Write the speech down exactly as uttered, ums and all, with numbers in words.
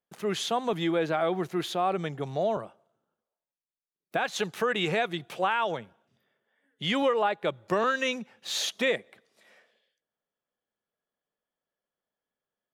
through some of you as I overthrew Sodom and Gomorrah. That's some pretty heavy plowing. You were like a burning stick.